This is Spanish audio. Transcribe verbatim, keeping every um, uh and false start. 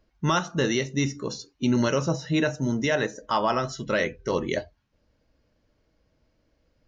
Más de diez discos y numerosas giras mundiales avalan su trayectoria.